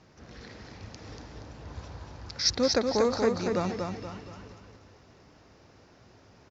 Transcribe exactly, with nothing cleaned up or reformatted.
что, что такое хабиба